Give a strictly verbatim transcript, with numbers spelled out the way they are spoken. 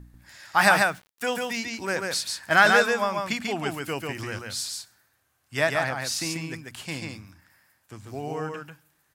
I have, I have filthy lips, and I, and I live among people with filthy, filthy lips. Yet, Yet I have seen the King, the Lord